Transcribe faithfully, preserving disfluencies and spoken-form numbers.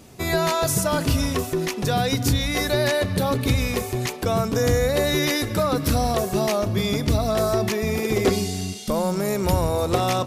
साखी जाइची रे ठकी कांदे कथा भाबी भाबी तमे मला